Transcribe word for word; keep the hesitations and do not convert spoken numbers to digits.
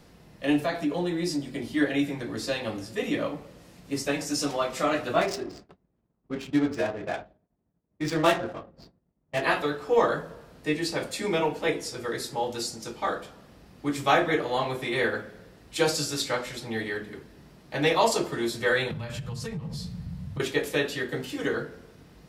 And in fact, the only reason you can hear anything that we're saying on this video is thanks to some electronic devices, which do exactly that. These are microphones. And at their core, they just have two metal plates a very small distance apart, which vibrate along with the air, just as the structures in your ear do. And they also produce varying electrical signals, which get fed to your computer,